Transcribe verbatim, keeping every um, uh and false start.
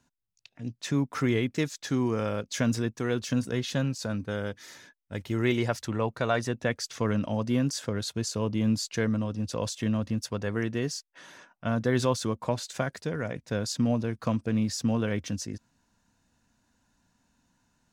too creative to uh, transliteral translations, and uh, like you really have to localize a text for an audience, for a Swiss audience, German audience, Austrian audience, whatever it is. Uh, there is also a cost factor, right? Uh, smaller companies, smaller agencies